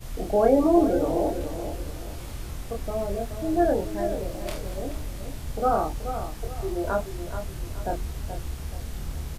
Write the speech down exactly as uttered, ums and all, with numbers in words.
五右衛門風呂とか、那須金原に入るのが、こっちにあった。